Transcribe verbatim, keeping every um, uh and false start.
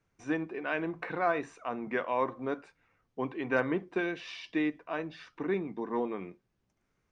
sind in einem Kreis angeordnet und in der Mitte steht ein Springbrunnen.